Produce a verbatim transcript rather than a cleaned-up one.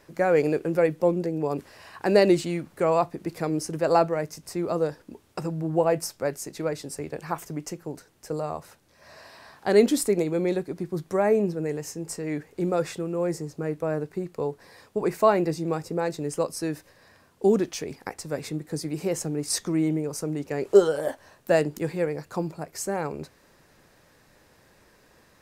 going and a very bonding one. And then as you grow up, it becomes sort of elaborated to other, other widespread situations, so you don't have to be tickled to laugh. And interestingly, when we look at people's brains when they listen to emotional noises made by other people, what we find, as you might imagine, is lots of auditory activation, because if you hear somebody screaming or somebody going, ugh, then you're hearing a complex sound.